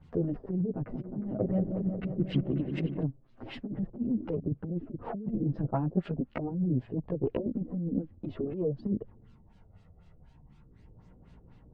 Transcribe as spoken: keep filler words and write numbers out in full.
stående selve vaccinen og dermed specifikke effekter. Fantasien bag det bud fik hurtig interesse for de gavnlige effekter ved A-vitaminer isoleret set,